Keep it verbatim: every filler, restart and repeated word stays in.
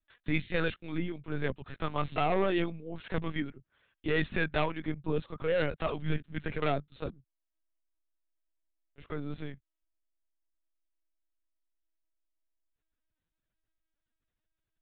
Tem cenas com o Leon, por exemplo, que está numa sala e aí um monstro quebra o vidro. E aí você dá o New Game Plus com a Claire, tá, o vidro, o vidro tá quebrado, sabe? As coisas assim.